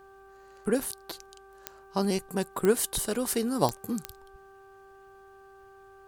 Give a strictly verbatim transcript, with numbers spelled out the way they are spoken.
Kluft. Han gikk med kluft for å finne vann.